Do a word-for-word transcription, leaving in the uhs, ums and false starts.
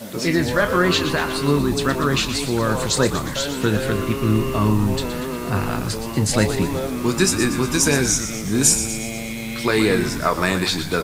It is reparations, absolutely. It's reparations for, for slave owners, for the for the people who owned uh, enslaved people. Was this is, was this as this play as outlandish as it does?